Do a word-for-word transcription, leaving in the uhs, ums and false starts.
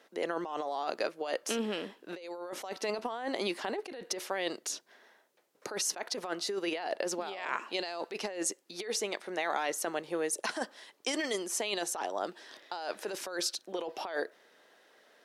the inner monologue of what mm-hmm. they were reflecting upon, and you kind of get a different perspective on Juliet as well. Yeah. You know, because you're seeing it from their eyes, someone who is in an insane asylum uh, for the first little part.